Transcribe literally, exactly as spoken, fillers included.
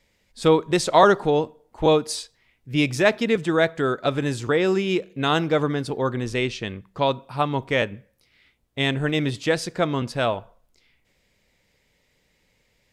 So this article quotes the executive director of an Israeli non-governmental organization called HaMoked, and her name is Jessica Montel.